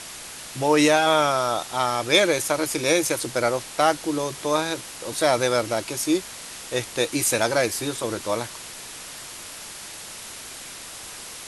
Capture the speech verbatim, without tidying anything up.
Voy a, a ver esa resiliencia, superar obstáculos, todas, o sea, de verdad que sí, este, y ser agradecido sobre todas las cosas.